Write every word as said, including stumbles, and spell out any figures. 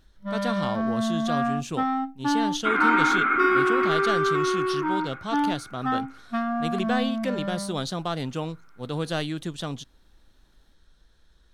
大家好，我是赵君硕。你现在收听的是美中台战情室直播的 Podcast 版本。每个礼拜一跟礼拜四晚上八点钟，我都会在 YouTube 上